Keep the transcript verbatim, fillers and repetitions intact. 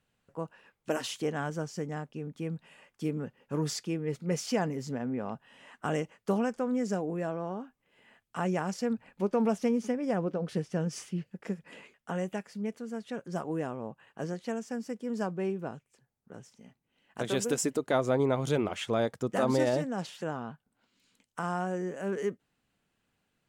jako praštěná zase nějakým tím, tím ruským mesianismem, jo. Ale tohle to mě zaujalo a já jsem potom vlastně nic nevěděla o tom křesťanství, ale tak mě to začalo, zaujalo a začala jsem se tím zabývat vlastně. A takže byl, jste si to kázání nahoře našla, jak to tam, tam je? Tam jsem si našla. A